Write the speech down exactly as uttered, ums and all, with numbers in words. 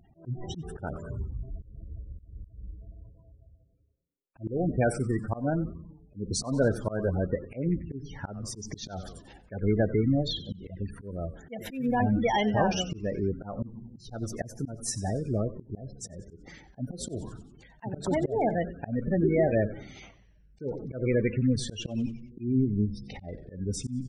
Tiefkarte. Hallo und herzlich willkommen. Eine besondere Freude heute. Endlich haben Sie es geschafft. Gabriela Benesch und Erich Furrer. Ja, vielen Dank für die Einladung. Schauspieler-Ehepaar. Und ich habe das erste Mal zwei Leute gleichzeitig. Ein Versuch. Ein eine Versuch, Premiere. Eine Premiere. So, Gabriela, wir kennen uns ja schon Ewigkeiten. Wir sind